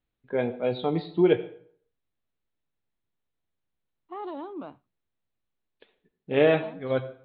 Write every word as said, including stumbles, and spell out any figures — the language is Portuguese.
Fica- Parece uma mistura. Caramba, É, eu, interessante.